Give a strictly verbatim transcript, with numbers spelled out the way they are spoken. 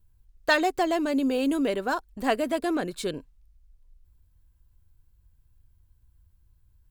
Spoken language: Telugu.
తళతళ మని మేను మెఱవ ధగధగ మనుచున్